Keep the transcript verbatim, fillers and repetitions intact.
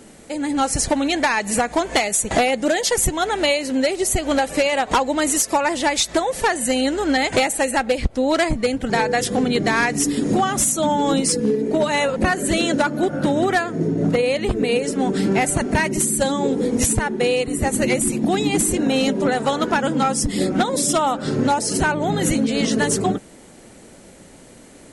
Nas nossas comunidades acontece. É, durante a semana mesmo, desde segunda-feira, algumas escolas já estão fazendo, né, essas aberturas dentro da, das comunidades, com ações, com, é, trazendo a cultura deles mesmo, essa tradição de saberes, essa, esse conhecimento, levando para os nossos, não só nossos alunos indígenas, como